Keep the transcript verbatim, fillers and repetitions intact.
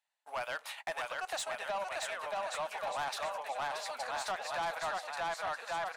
weather, and then look at this one developing, this one developing over the last, over the last, this one's going to start to dive and start to dive and start to dive.